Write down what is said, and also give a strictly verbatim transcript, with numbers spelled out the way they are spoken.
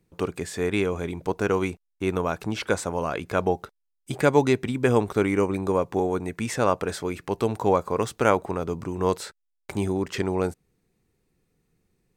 autorke série o Harrym Potterovi. Jej nová knižka sa volá Ikabok. Ikabok je príbehom, ktorý Rowlingová pôvodne písala pre svojich potomkov ako rozprávku na dobrú noc. Knihu určenú len